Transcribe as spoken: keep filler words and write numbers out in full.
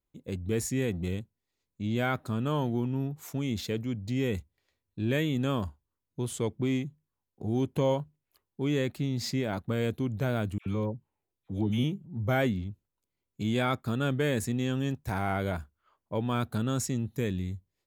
ẹ̀gbẹ́ sí ẹ̀gbẹ́. Ìyá kan náà ronú fún ìṣẹ́jú díẹ̀. Lẹ́yìn náà, ó sọ pé, òótọ́, ó yẹ kí n ṣe àpẹẹrẹ tó dára jùlọ. Wò mí báyìí. Ìyá kan náà bẹ̀rẹ̀ sí ní rìn tààrà, ọmọ kan náà sì ń tẹ̀lé.